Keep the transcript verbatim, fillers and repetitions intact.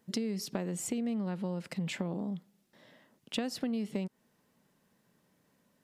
reduced by the seeming level of control. Just when you think